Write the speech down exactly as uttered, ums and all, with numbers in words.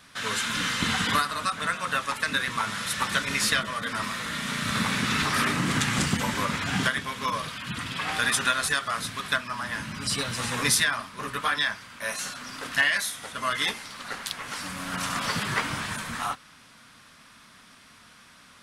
Rata-rata barang kau dapatkan dari mana? Sebutkan inisial kalau ada nama. Bogor. Dari Bogor. Dari saudara siapa? Sebutkan namanya. Inisial. Inisial. Huruf depannya. S. S. Siapa lagi?